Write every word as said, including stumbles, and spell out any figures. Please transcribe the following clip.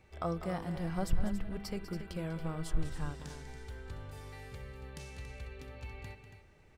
Olga and her husband would take good care of our sweetheart.